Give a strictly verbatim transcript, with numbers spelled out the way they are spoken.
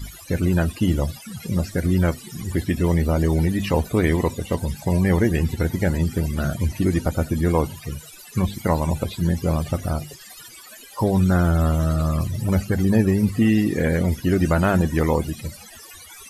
sterlina al chilo. Una sterlina in questi giorni vale uno virgola diciotto euro, perciò con, con un euro e venti praticamente una, un chilo di patate biologiche non si trovano facilmente da un'altra parte. Con uh, una sterlina e venti eh, un chilo di banane biologiche.